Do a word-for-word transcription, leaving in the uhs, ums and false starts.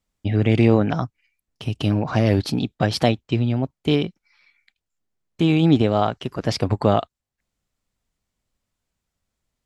に触れるような経験を早いうちにいっぱいしたいっていうふうに思って、っていう意味では結構確か僕は